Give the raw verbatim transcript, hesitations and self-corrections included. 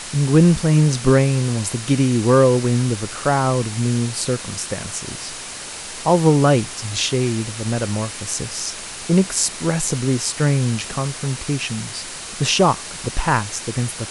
In Gwynplaine's brain was the giddy whirlwind of a crowd of new circumstances, all the light and shade of a metamorphosis, inexpressibly strange confrontations, the shock of the past against the